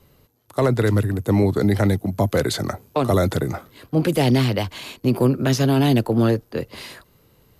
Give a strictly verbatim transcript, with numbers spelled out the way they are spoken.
kalenterimerkinnät ja muut ihan niin kuin paperisena on. Kalenterina. Mun pitää nähdä, niin kuin mä sanon aina, kun mulle